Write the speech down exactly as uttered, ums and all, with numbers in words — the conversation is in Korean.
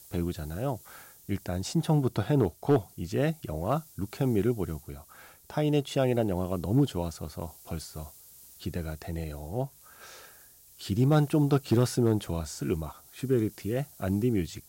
배우잖아요. 일단 신청부터 해놓고 이제 영화 룩앤미를 보려고요. 타인의 취향이란 영화가 너무 좋았어서 벌써 기대가 되네요. 길이만 좀 더 길었으면 좋았을 음악. 슈베르트의 안디 뮤직.